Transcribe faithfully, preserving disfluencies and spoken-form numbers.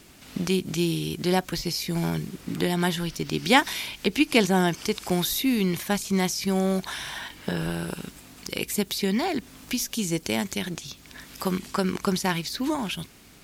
des, des, de la possession de la majorité des biens, et puis qu'elles avaient peut-être conçu une fascination euh, exceptionnelle puisqu'ils étaient interdits, comme, comme, comme ça arrive souvent.